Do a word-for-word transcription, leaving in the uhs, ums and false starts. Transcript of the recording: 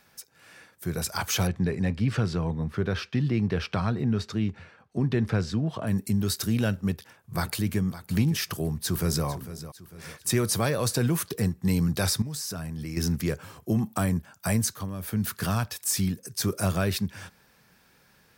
für das Abschalten der Energieversorgung, für das Stilllegen der Stahlindustrie und den Versuch, ein Industrieland mit wackeligem Windstrom zu versorgen. C O zwei aus der Luft entnehmen, das muss sein, lesen wir, um ein eins Komma fünf Grad Ziel zu erreichen.